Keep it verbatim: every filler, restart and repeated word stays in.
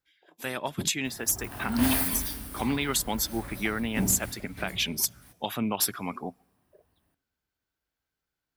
They are opportunistic pathogens, commonly responsible for urinary and septic infections, often nosocomial.